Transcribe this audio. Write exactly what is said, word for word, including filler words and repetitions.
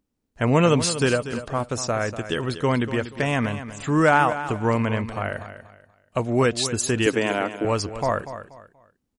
And one of them stood up and prophesied that there was going to be a famine throughout the Roman Empire, of which the city of Antioch was a part.